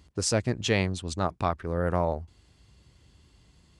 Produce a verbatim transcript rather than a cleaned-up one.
The second James was not popular at all.